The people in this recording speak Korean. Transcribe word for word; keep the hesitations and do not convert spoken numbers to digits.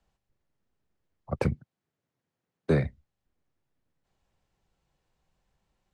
같은. 네.